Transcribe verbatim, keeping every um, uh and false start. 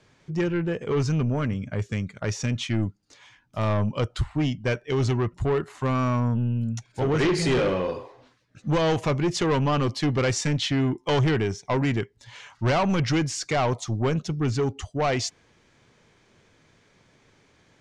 the other day. It was in the morning, I think. I sent you um, a tweet that it was a report from what Fabrizio. Was it? Well, Fabrizio Romano too, but I sent you. Oh, here it is. I'll read it. Real Madrid scouts went to Brazil twice